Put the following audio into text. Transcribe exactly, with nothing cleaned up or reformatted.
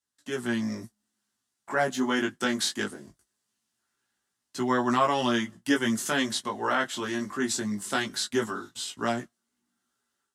giving, graduated thanksgiving, to where we're not only giving thanks, but we're actually increasing thanksgivers, right?